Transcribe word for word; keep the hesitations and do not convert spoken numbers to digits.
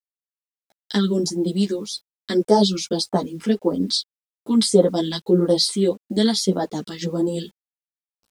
Alguns individus, en casos bastant infreqüents, conserven la coloració de la seva etapa juvenil.